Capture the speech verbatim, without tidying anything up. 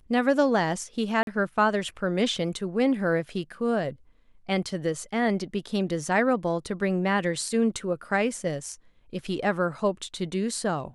Nevertheless, he had her father's permission to win her if he could, and to this end it became desirable to bring matters soon to a crisis, if he ever hoped to do so.